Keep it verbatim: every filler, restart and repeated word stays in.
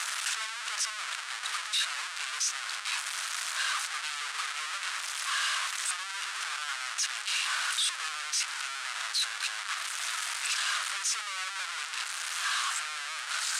त्यांनी त्याचं मोठं होत कधी शाळेत गेलेच नव्हते. वडील लवकर गेले आणि पोरं अनाथ झाली. सुदैवाने सिद्धीने व्यापार सुरू केला. पैसे मिळायला लागले आणि